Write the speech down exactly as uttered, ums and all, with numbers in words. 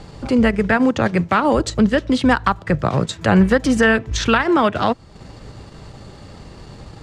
in der Gebärmutter gebaut und wird nicht mehr abgebaut. Dann wird diese Schleimhaut auch